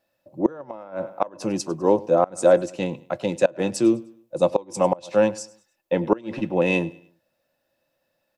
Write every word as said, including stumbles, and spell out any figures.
where are my opportunities for growth that honestly I just can't I can't tap into as I'm focusing on my strengths and bringing people in